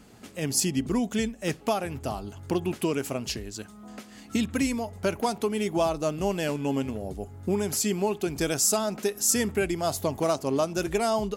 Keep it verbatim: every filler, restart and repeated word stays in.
M C di Brooklyn e Parental, produttore francese. Il primo, per quanto mi riguarda, non è un nome nuovo. Un M C molto interessante, sempre rimasto ancorato all'underground,